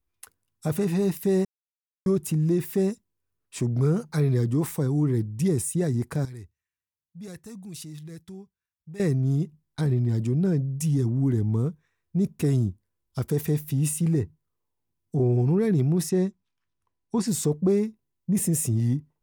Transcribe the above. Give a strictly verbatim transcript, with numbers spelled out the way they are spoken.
Afẹ́fẹ́ fẹ́ bí ó ti lè fẹ́, ṣùgbọ́n arìnrìn-àjò fa ẹ̀wù rẹ̀ díẹ̀ sí àyíká rẹ̀. Bí atẹ́gùn ṣe fẹ́ tó, bẹ́ẹ̀ ni arìnrìn-àjò náà di ẹ̀wù rẹ̀ mọ́. Níkẹyìn, afẹ́fẹ́ fi í sílẹ̀. Oòrùn rẹ́rìn-ín músẹ́, ó sì sọ pé, "Nísinsìnyí,